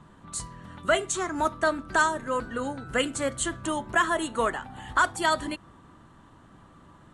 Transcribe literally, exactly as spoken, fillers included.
venture మొత్తం తార్ రోడ్లు, venture చుట్టూ ప్రహరీ గోడ, అత్యాధునిక